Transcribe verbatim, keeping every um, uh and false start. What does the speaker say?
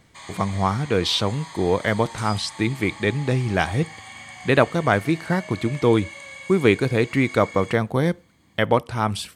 Văn hóa đời sống của Epoch Times tiếng Việt đến đây là hết. Để đọc các bài viết khác của chúng tôi, quý vị có thể truy cập vào trang web epoch times